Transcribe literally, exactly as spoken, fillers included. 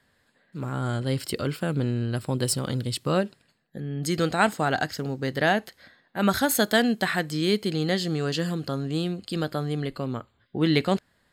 مع ضيفتي ألفا من لا فونداسيون إنغيش بول. نزيدوا نتعرفوا على أكثر مبادرات، أما خاصة التحديات اللي نجم يواجههم تنظيم كما تنظيم لكوما واللي كنت